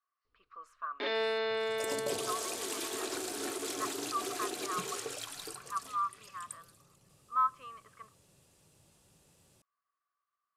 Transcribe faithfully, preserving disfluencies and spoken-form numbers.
people's families. Let's talk about the hours. We have Martin Adams. Martin is going to...